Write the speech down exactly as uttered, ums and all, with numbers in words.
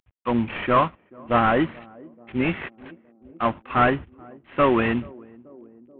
dawnsio, ddaeth, cnicht, alpau, thywyn.